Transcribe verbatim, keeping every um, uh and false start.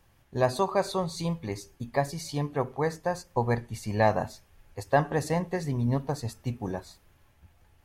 Las hojas son simples y casi siempre opuestas o verticiladas; están presentes diminutas estípulas.